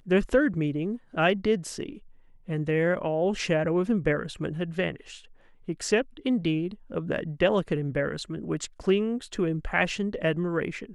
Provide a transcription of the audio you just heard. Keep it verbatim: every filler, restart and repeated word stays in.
Their third meeting I did see, and there all shadow of embarrassment had vanished, except, indeed, of that delicate embarrassment which clings to impassioned admiration.